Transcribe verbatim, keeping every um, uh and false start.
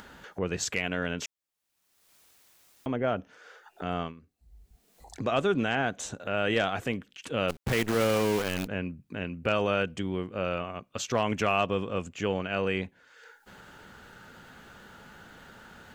or they scan her and it's, oh my God. Um, but other than that, uh, yeah, I think uh, Pedro and, and, and Bella do a, a strong job of, of Joel and Ellie.